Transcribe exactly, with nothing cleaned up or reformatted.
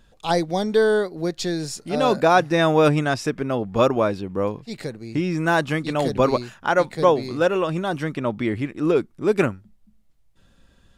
I wonder which is... You uh, know goddamn well he not sipping no Budweiser, bro. He could be. He's not drinking he no Budweiser. I don't, bro, be. let alone... He not drinking no beer. He Look, look at him.